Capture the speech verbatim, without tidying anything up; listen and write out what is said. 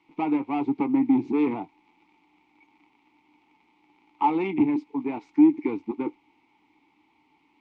Padre Evásio também Bezerra, além de responder às críticas do deputado